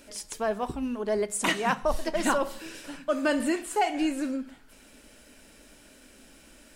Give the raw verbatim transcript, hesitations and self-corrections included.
zwei Wochen oder letztes Jahr oder ja. so. Und man sitzt da in diesem